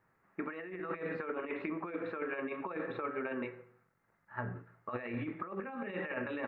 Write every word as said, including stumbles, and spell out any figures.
ఇప్పుడు ఏదో ఒక ఎపిసోడ్ నెక్స్ట్ ఇంకో ఎపిసోడ్ చూడండి ఇంకో ఎపిసోడ్ చూడండి. ఒక ఈ ప్రోగ్రామ్ రిలేటెడ్ అంటలే